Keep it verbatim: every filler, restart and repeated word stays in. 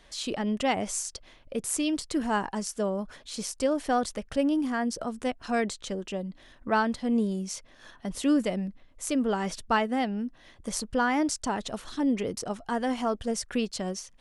she undressed, it seemed to her as though she still felt the clinging hands of the herd children round her knees, and through them, symbolized by them, the suppliant touch of hundreds of other helpless creatures.